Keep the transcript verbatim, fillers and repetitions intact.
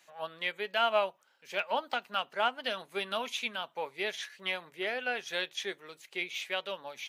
on nie wydawał, że on tak naprawdę wynosi na powierzchnię wiele rzeczy w ludzkiej świadomości.